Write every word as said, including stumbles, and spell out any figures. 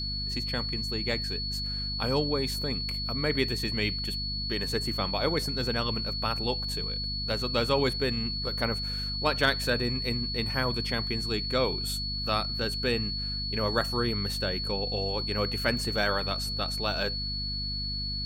His Champions League exits, I always think, and maybe this is me just being a City fan, but I always think there's an element of bad luck to it. There's there's always been that kind of, like Jack said, in, in, in how the Champions League goes, that there's been, you know, a refereeing mistake or, or you know, a defensive error that's that's led a